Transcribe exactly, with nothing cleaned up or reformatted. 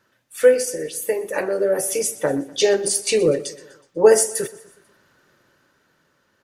Fraser sent another assistant, John Stewart, west to